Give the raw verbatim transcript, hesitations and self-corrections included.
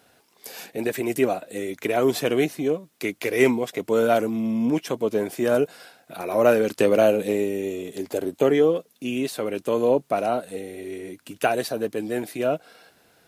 En definitiva, eh, crear un servicio que creemos que puede dar mucho potencial a la hora de vertebrar eh, el territorio y sobre todo para eh, quitar esa dependencia